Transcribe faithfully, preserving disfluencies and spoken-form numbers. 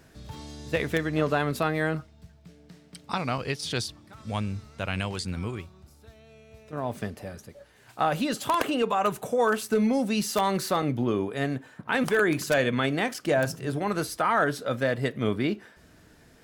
Is that your favorite Neil Diamond song, Aaron? I don't know. It's just one that I know was in the movie. They're all fantastic. Uh, he is talking about, of course, the movie Song Sung Blue, and I'm very excited. My next guest is one of the stars of that hit movie.